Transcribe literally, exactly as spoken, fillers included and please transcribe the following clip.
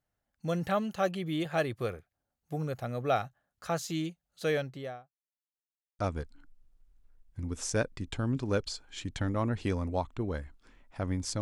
मोनथाम थागिबि हारिफोर, बुंनो थाङोब्ला खासी, Jaintia of it. And with set, determined lips, she turned on her heel and walked away, having so